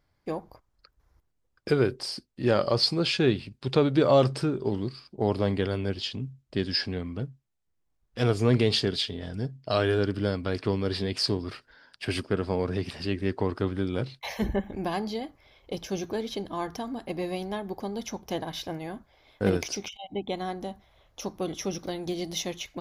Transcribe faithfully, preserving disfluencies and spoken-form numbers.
Yok. Evet ya aslında şey bu tabii bir artı olur oradan gelenler için diye düşünüyorum ben. En azından gençler için yani. Aileleri bilen belki onlar için eksi olur. Çocukları falan oraya gidecek diye korkabilirler. Bence e, çocuklar için artı ama ebeveynler bu konuda çok telaşlanıyor. Hani Evet. küçük şehirde genelde çok böyle çocukların gece dışarı